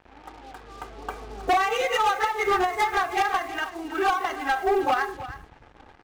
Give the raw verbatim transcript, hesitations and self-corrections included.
Kwa hivyo wakati tunasema vyama zinafunguliwa ama zinafungwa,